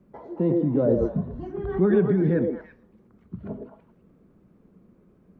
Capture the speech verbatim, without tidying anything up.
Thank you guys. We're gonna beat him.